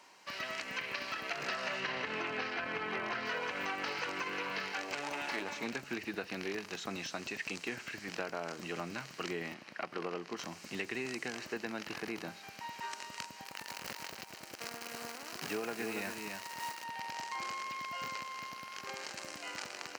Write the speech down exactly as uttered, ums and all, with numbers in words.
La siguiente felicitación de hoy es de Sonia Sánchez, quien quiere felicitar a Yolanda porque ha aprobado el curso y le quería dedicar este tema al Tijeritas. Yo la quería.